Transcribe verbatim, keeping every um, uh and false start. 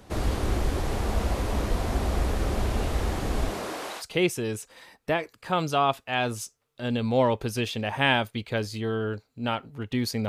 cases, that comes off as an immoral position to have because you're not reducing the